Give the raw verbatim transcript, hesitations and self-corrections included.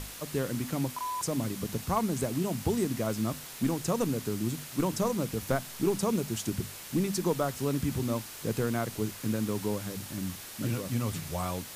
out there and become a somebody. But the problem is that we don't bully the guys enough. We don't tell them that they're losers. We don't tell them that they're fat. We don't tell them that they're stupid. We need to go back to letting people know that they're inadequate, and then they'll go ahead and make you know, you know, it's wild.